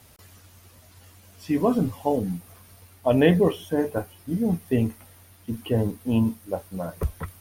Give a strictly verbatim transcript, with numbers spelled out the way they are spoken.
She wasn't home; a neighbor said that he didn't think he came in last night.